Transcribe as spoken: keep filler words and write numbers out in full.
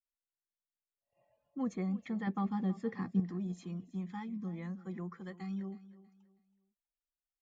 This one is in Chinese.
目前正在爆发的兹卡病毒疫情引发运动员和游客的担忧。